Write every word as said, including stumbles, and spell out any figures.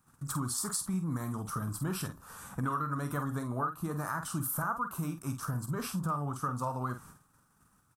to a six-speed manual transmission. In order to make everything work, he had to actually fabricate a transmission tunnel which runs all the way